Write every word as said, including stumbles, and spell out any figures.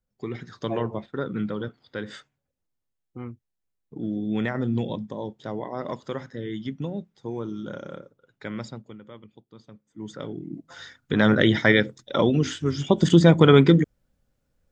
كل واحد يختار له ايوه. أربع فرق من دوريات مختلفة، مم. ونعمل نقط بقى وبتاع، وأكتر واحد هيجيب نقط هو ال كان مثلا كنا بقى بنحط مثلا فلوس، أو بنعمل أي حاجة، أو مش مش بنحط فلوس، يعني كنا بنجيب